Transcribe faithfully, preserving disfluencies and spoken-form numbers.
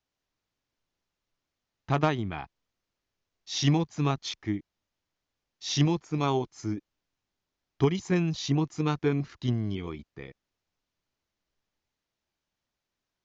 ただいま、下妻地区、下妻を津、鳥線下妻店付近において、